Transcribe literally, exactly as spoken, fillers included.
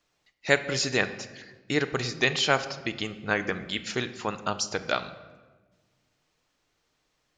Herr Präsident, Ihre Präsidentschaft beginnt nach dem Gipfel von Amsterdam.